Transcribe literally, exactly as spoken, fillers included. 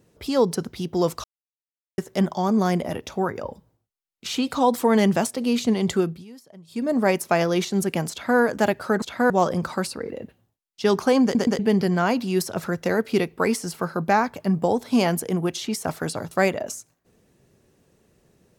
appealed to the people of Colorado with an online editorial. She called for an investigation into abuse and human rights violations against her that occurred to her while incarcerated. Jill claimed that she had been denied use of her therapeutic braces for her back and both hands in which she suffers arthritis.